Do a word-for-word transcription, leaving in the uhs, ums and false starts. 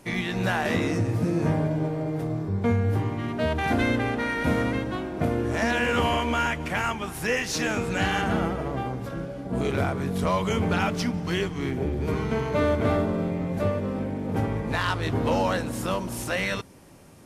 tonight. And in all my conversations now, will I be talking about you, baby? And I'll be boring some sailor.